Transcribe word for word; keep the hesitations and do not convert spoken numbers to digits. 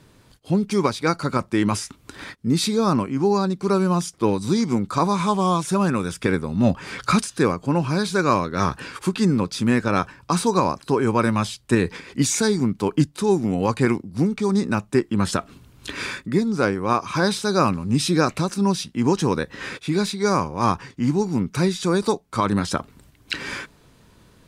本宮橋がかかっています。西側の揖保川に比べますと随分川幅は狭いのですけれども、かつてはこの林田川が付近の地名から阿蘇川と呼ばれまして、一切郡と一等郡を分ける郡境になっていました。現在は林田川の西が辰野市揖保町で、東側は揖保郡太子町へと変わりました。